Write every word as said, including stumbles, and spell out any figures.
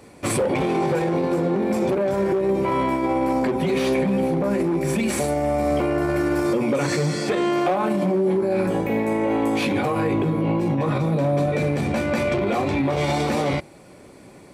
Só invento um droga que descreve mais existe. Embracante allora ci hai un